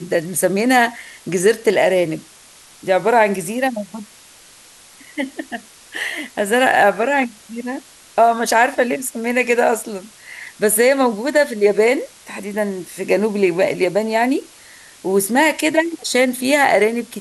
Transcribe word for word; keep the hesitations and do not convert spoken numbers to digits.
ده مسمينها جزيرة الأرانب. دي عبارة عن جزيرة موجودة. أزرق عبارة عن جزيرة. اه مش عارفة ليه مسمينها كده أصلا. بس هي موجودة في اليابان تحديدا في جنوب اليابان اليابان يعني. واسمها كده عشان فيها أرانب